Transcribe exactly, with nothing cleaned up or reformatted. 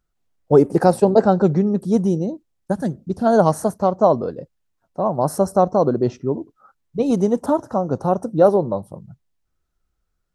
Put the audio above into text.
O aplikasyonda kanka günlük yediğini zaten bir tane de hassas tartı al böyle. Tamam mı? Hassas tartı al böyle beş kiloluk. Ne yediğini tart kanka. Tartıp yaz ondan sonra.